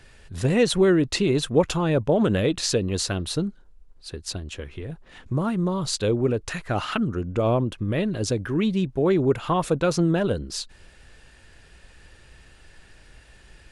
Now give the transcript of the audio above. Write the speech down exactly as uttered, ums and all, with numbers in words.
"There's where it is what I abominate, Señor Samson," said Sancho here. "My master will attack a hundred armed men as a greedy boy would half a dozen melons."